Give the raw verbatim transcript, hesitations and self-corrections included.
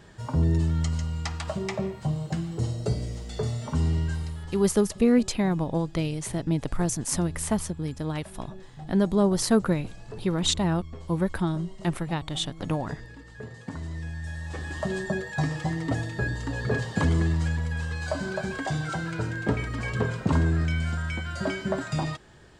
It was those very terrible old days that made the present so excessively delightful, and the blow was so great, he rushed out, overcome, and forgot to shut the door.